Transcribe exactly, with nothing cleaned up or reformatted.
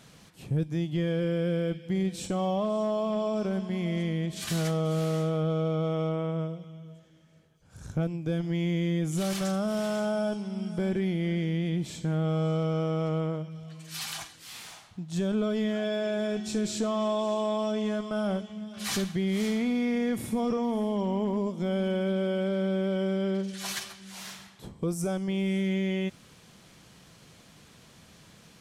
که دیگه بیچاره میشم، خنده میزنن بریشم، جلوی چشای من که بی فروغه تو زمین